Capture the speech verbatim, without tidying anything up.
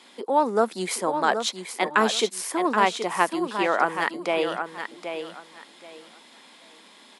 We all love you so much, you so and much, I should so like to have so you here on that day. On that day.